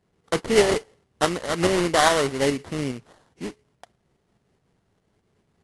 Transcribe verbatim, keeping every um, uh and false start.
a million dollars at eighteen.